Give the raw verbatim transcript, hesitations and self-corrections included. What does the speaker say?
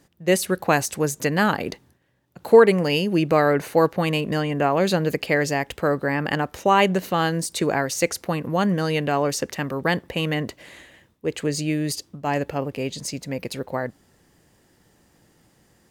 This request was denied. Accordingly, we borrowed four point eight million dollars under the CARES Act program and applied the funds to our six point one million dollars September rent payment, which was used by the public agency to make its required